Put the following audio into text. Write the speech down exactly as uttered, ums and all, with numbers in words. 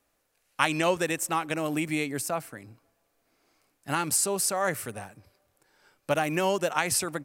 I know that it's not going to alleviate your suffering. And I'm so sorry for that. But I know that I serve a